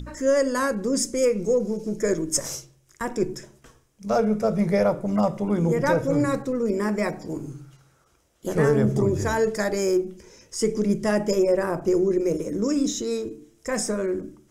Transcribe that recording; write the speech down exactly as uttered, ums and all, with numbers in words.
Că l-a dus pe Gogu cu căruța. Atât. L-a ajutat fiindcă era cumnatul lui. Nu era cumnatul lui, n-avea cum. Era într-un hal care securitatea era pe urmele lui și ca să-l